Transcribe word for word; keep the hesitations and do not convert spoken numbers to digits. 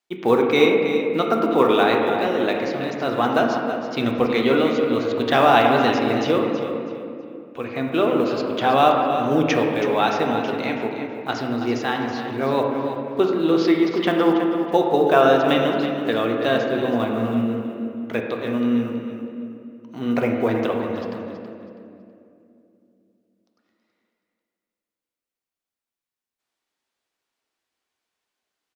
Y porque, no tanto por la época de la que son estas bandas, sino porque yo los los escuchaba a Héroes del Silencio, por ejemplo, los escuchaba mucho, pero hace mucho tiempo, hace unos diez años. Y luego, pues, los seguí escuchando un poco, cada vez menos, pero ahorita estoy como en un reto en un un reencuentro con esto.